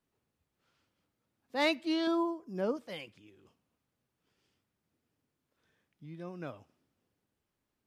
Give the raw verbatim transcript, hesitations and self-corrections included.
Thank you. No, thank you. You don't know.